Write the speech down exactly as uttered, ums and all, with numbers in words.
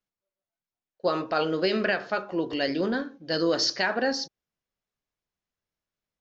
Quan pel novembre fa cluc la lluna, de dues cabres...